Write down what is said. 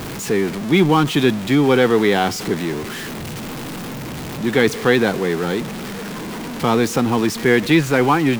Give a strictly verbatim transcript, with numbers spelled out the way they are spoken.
say, we want you to do whatever we ask of you. You guys pray that way, right? Father, Son, Holy Spirit. Jesus, I want you